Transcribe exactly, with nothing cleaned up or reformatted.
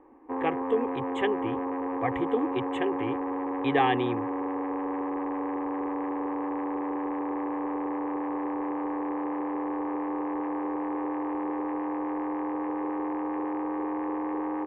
कर्तुम् इच्छन्ति, पठितुम् इच्छन्ति, इदानीं